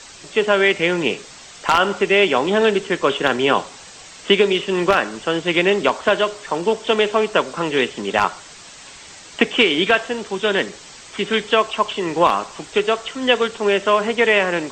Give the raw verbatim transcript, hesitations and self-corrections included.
국제사회의 대응이 다음 세대에 영향을 미칠 것이라며 지금 이 순간 전 세계는 역사적 변곡점에 서 있다고 강조했습니다. 특히 이 같은 도전은 기술적 혁신과 국제적 협력을 통해서 해결해야 하는